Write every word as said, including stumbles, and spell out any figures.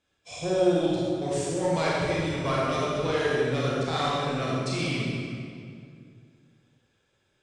hold or form my opinion about another player in another town and another team